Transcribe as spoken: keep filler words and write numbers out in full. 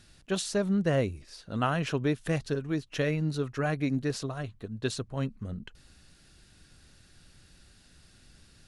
Just seven days, and I shall be fettered with chains of dragging dislike and disappointment.